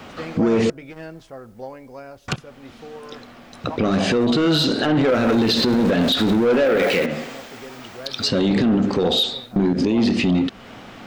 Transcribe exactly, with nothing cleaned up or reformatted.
with apply filters, and here I have a list of events with the word Eric in. So you can of course move these if you need to.